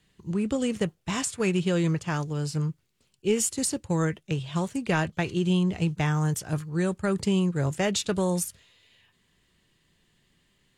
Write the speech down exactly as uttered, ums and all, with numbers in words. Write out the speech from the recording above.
We believe the best way to heal your metabolism is to support a healthy gut by eating a balance of real protein, real vegetables,